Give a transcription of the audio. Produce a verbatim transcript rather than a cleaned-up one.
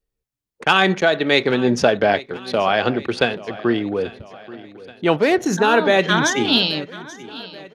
Keim tried to make him an inside backer, so I one hundred percent agree with you know, Vance is not a Oh, bad D C. Keim.